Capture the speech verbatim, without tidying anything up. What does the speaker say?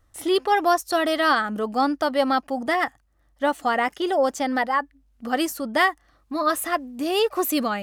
Sleeper बस चढेर हाम्रो गन्तव्यमा पुग्दा र फराकिलो ओछ्यानमा रातभरि सुत्दा म असाध्यै खुसी भएँ।